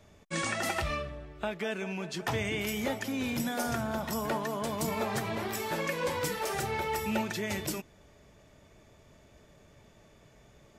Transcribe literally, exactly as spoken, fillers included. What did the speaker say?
अगर मुझ पे यकीन ना हो मुझे तुम